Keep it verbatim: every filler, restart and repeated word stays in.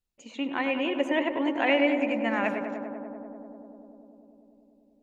شيرين ايا ليل، بس انا بحب اغنيه ايا ليل دي جدا على فكره.